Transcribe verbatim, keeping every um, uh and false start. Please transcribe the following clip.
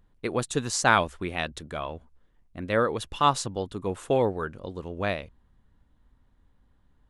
It was to the south we had to go, and there it was possible to go forward a little way.